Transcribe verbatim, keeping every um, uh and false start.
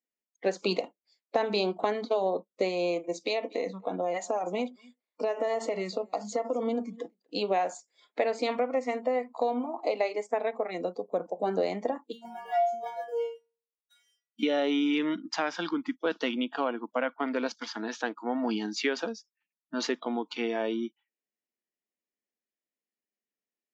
respira. También cuando te despiertes o cuando vayas a dormir, trata de hacer eso, así sea por un minutito, y vas, pero siempre presente de cómo el aire está recorriendo tu cuerpo cuando entra y cuando ¿Y ahí sabes algún tipo de técnica o algo para cuando las personas están como muy ansiosas? No sé, como que hay